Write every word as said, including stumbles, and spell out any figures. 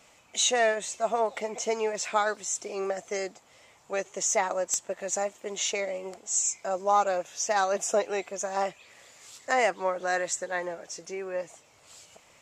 shows the whole continuous harvesting method with the salads, because I've been sharing a lot of salads lately because I, I have more lettuce than I know what to do with.